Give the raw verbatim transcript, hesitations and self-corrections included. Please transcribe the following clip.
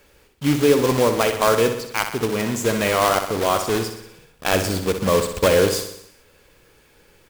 usually a little more lighthearted after the wins than they are after losses, as is with most players.